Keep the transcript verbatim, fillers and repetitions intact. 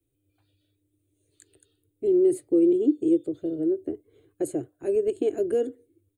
इनमें से कोई नहीं, ये तो खैर गलत है। अच्छा आगे देखिए, अगर